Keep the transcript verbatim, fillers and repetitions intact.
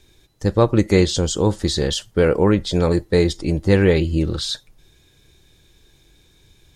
The publication's offices were originally based in Terrey Hills.